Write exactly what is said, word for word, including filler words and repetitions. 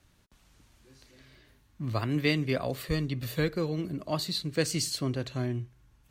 Wann werden wir aufhören, die Bevölkerung in Ossis und Wessis zu unterteilen?